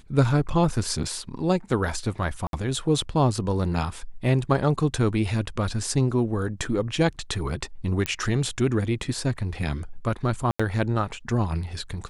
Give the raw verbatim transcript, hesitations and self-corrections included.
The hypothesis, like the rest of my father's, was plausible enough, and my Uncle Toby had but a single word to object to it, in which Trim stood ready to second him, but my father had not drawn his conclusion.